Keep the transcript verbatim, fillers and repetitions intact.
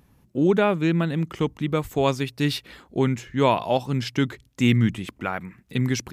Oder will man im Club lieber vorsichtig und ja auch ein Stück demütig bleiben? Im Gespräch